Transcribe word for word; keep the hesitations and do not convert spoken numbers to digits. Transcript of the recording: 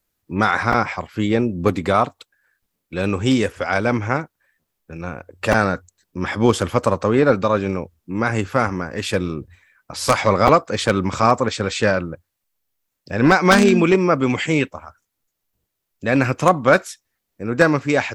معها حرفيا بودي جارد، لأنه هي في عالمها لأنها كانت محبوسة لفترة طويلة لدرجة أنه ما هي فاهمة إيش الصح والغلط، إيش المخاطر، إيش الأشياء اللي يعني ما ما هي ملمة بمحيطها، لأنها تربت إنه دائما في أحد